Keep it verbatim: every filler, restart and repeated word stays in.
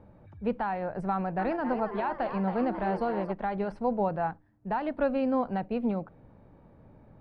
Вітаю! З вами Дарина Довгоп'ята і новини Приазов'я від Радіо Свобода. Далі про війну на півдні України.